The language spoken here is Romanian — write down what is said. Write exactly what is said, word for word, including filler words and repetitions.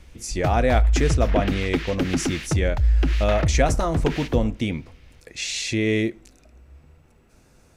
are acces la banii economisiți și asta am făcut-o în timp. Și